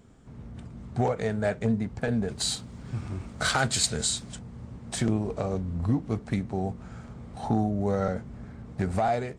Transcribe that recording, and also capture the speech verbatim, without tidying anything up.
brought in that independence mm-hmm. consciousness to a group of people who were divided